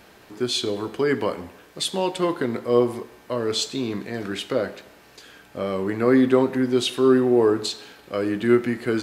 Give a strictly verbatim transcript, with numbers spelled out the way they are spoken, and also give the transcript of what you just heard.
This silver play button, a small token of our esteem and respect. Uh, we know you don't do this for rewards, uh, you do it because